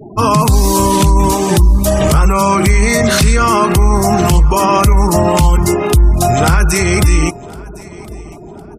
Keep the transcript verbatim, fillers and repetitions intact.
من و این خیابون و بارون ندیدی